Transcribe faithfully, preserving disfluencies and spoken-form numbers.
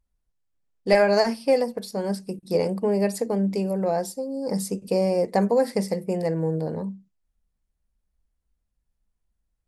La verdad es que las personas que quieren comunicarse contigo lo hacen, así que tampoco es que sea el fin del mundo, ¿no?